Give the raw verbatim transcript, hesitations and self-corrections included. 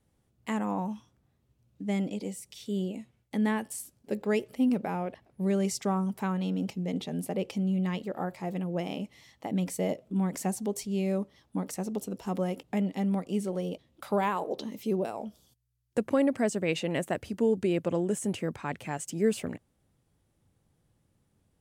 at all, then it is key. And that's the great thing about really strong file naming conventions, that it can unite your archive in a way that makes it more accessible to you, more accessible to the public, and, and more easily corralled, if you will. The point of preservation is that people will be able to listen to your podcast years from now.